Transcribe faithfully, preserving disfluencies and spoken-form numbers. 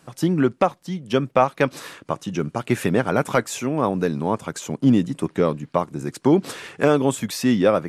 le Party Jump Park. Party Jump Park éphémère à l'attraction à Andelnois, attraction inédite au cœur du parc des expos. Et un grand succès hier avec